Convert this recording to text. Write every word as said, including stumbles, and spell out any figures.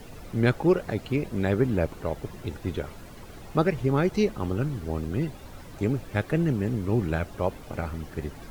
مےٚ کوٚر اکہِ نوِ لیپ ٹاپُک التجا مگر حمایتی عملن ووٚن مےٚ تم ہیکن نہٕ مےٚ نوٚو لیپ ٹاپ فراہم کٔرتھ۔